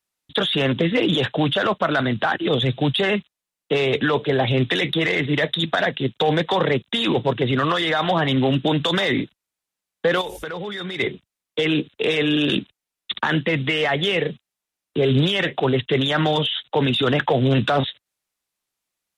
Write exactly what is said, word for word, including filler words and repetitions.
siéntese y escucha a los parlamentarios, escuche eh, lo que la gente le quiere decir aquí para que tome correctivos, porque si no, no llegamos a ningún punto medio. Pero, pero Julio, mire, el, el, antes de ayer, el miércoles, teníamos comisiones conjuntas